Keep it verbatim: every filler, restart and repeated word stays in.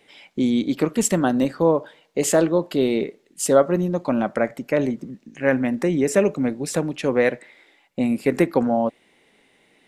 Y, y creo que este manejo es algo que se va aprendiendo con la práctica li- realmente y es algo que me gusta mucho ver en gente como